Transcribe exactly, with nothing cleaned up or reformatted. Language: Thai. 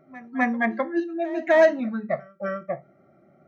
มันมันมันก็ไม่ไม่ไม่ใกล้ไงมึงกับเออกับ